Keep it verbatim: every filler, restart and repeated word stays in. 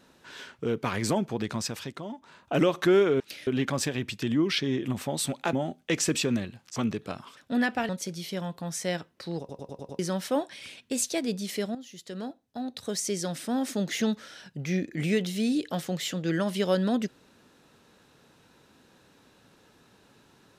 Euh, par exemple pour des cancers fréquents, alors que euh, les cancers épithéliaux chez l'enfant sont absolument exceptionnels, point de départ. On a parlé de ces différents cancers pour les enfants. Est-ce qu'il y a des différences justement entre ces enfants en fonction du lieu de vie, en fonction de l'environnement, du